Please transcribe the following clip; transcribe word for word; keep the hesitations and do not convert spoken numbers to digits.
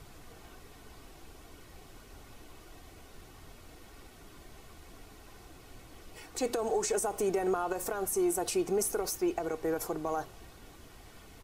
Přitom už za týden má ve Francii začít mistrovství Evropy ve fotbale.